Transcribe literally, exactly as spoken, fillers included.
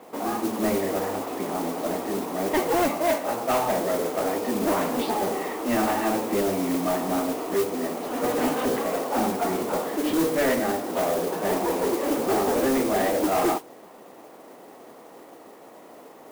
He's made it, but I have to be honest, but I didn't write it. I thought I wrote it, but I didn't write it. So, you know, I have a feeling you might not have written it, but that's okay. It sounds beautiful. She was very nice about it, thankfully. Uh, but anyway, uh,